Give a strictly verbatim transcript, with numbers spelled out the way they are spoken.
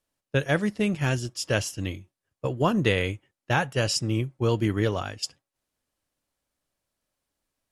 that everything has its destiny, but one day that destiny will be realized.